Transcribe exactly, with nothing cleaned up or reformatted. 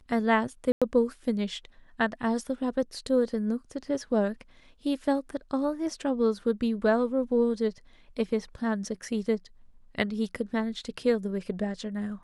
At last they were both finished, and as the rabbit stood and looked at his work, he felt that all his troubles would be well rewarded if his plan succeeded, and he could manage to kill the wicked badger now.